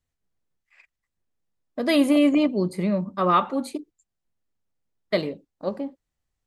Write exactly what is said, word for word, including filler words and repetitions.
मैं तो easy easy पूछ रही हूँ, अब आप पूछिए। चलिए। ओके।